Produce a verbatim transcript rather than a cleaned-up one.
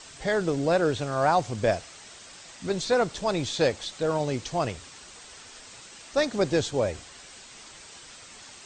paired to the letters in our alphabet. But instead of twenty-six, there are only twenty. Think of it this way.